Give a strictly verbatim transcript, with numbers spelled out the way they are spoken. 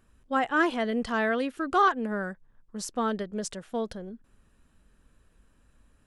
"Why, I had entirely forgotten her," responded Mister Fulton.